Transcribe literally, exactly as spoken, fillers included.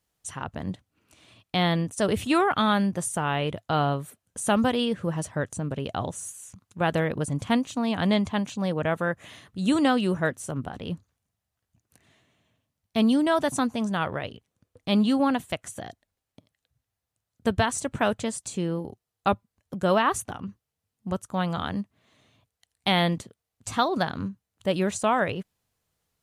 happened. And so if you're on the side of somebody who has hurt somebody else, whether it was intentionally, unintentionally, whatever, you know you hurt somebody, and you know that something's not right, and you want to fix it, the best approach is to uh, go ask them what's going on and tell them that you're sorry.